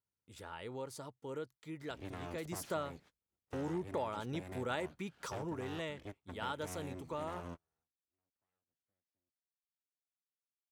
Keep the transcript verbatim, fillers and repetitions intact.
ह्याय वर्सा परत कीड लागतली काय दिसता. पोरूं टोळांनी पुराय पीक खावन उडयल्लें याद आसा न्ही तुका?